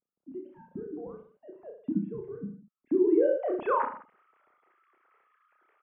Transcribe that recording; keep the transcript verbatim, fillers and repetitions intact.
Two children, Julia and John.